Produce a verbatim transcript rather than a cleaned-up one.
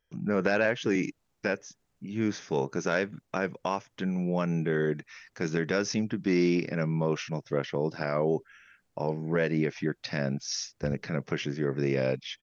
No, that actually that's useful because I've I've often wondered because there does seem to be an emotional threshold how already if you're tense, then it kind of pushes you over the edge.